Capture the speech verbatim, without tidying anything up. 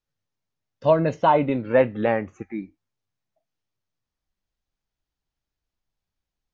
Thorneside in Red Land City.